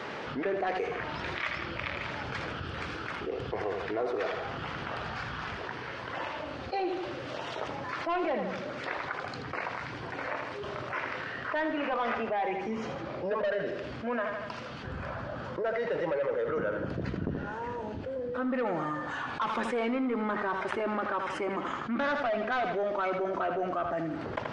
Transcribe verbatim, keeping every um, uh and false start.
Mbentake. Oh, Nazura. Eh, Sangan. Sangil gaban kibare kis. Nambarani. Muna. Una kai tanti magana kai bro da mina. Kambire wa. Afase nindi maka afase maka afase ma. Mbara fa enka bonko ai bonko ai bonko apani.